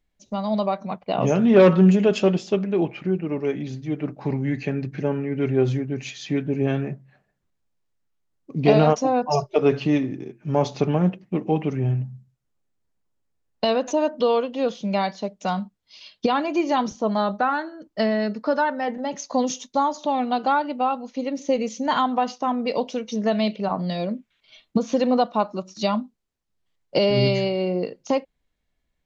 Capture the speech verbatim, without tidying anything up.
Bana ona bakmak lazım. Yani yardımcıyla çalışsa bile oturuyordur oraya, izliyordur, kurguyu kendi planlıyordur, yazıyordur, çiziyordur yani. Gene Evet, evet. arkadaki mastermind odur, odur yani. Evet, evet, doğru diyorsun gerçekten. Ya ne diyeceğim sana? Ben e, bu kadar Mad Max konuştuktan sonra galiba bu film serisini en baştan bir oturup izlemeyi planlıyorum. Mısırımı da patlatacağım. İyi. E, tek